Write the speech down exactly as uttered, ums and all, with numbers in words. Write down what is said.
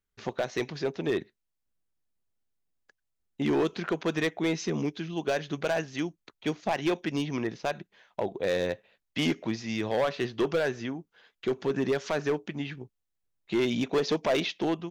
focar cem por cento nele. E outro que eu poderia conhecer muitos lugares do Brasil, que eu faria alpinismo nele, sabe? É, picos e rochas do Brasil, que eu poderia fazer alpinismo. Que ir conhecer o país todo